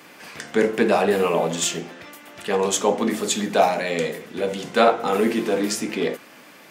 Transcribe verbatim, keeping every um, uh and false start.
per pedali analogici, che hanno lo scopo di facilitare la vita a noi chitarristi che